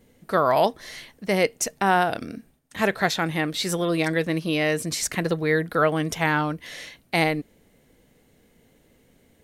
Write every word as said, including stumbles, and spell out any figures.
girl that um, had a crush on him. She's a little younger than he is, and she's kind of the weird girl in town. And